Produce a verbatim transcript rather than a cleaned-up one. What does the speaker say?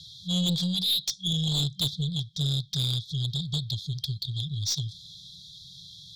Well, when from that, uh, I definitely did uh, find out that different talking about myself.